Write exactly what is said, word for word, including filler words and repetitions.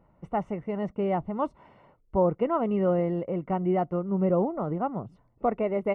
estas secciones que hacemos, ¿por qué no ha venido el, el candidato número uno, digamos? Porque desde